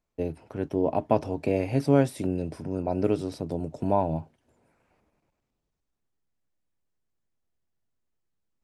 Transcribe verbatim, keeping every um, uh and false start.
네, 그래도 아빠 덕에 해소할 수 있는 부분을 만들어줘서 너무 고마워.